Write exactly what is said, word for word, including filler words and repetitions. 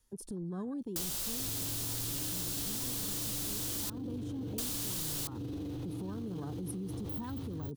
to lower the foundation A formula. The formula is used to calculate